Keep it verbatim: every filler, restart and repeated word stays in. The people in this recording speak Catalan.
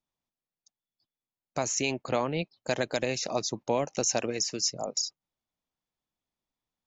Pacient crònic que requereix el suport de serveis socials.